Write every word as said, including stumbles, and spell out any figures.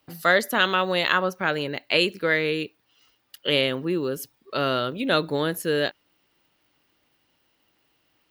First time I went, I was probably in the eighth grade, and we was, uh, you know, going to